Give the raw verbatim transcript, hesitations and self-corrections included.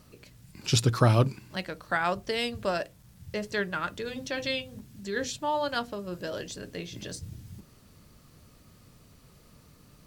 Just a crowd? Like a crowd thing, but if they're not doing judging, they're small enough of a village that they should just